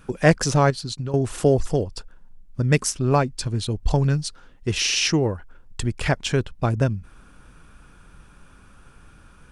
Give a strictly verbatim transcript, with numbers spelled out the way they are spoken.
who exercises no forethought, but makes light of his opponents, is sure to be captured by them.